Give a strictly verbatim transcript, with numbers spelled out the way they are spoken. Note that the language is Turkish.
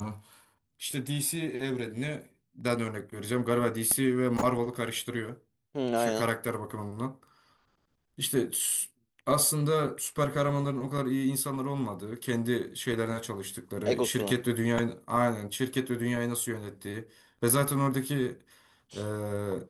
İşte D C evreninden örnek vereceğim. Galiba D C ve Marvel'ı karıştırıyor. Hı, Şu aynen. karakter bakımından. İşte s- aslında süper kahramanların o kadar iyi insanlar olmadığı, kendi şeylerine çalıştıkları, Egosuna. şirket ve dünyayı aynen şirket ve dünyayı nasıl yönettiği ve zaten oradaki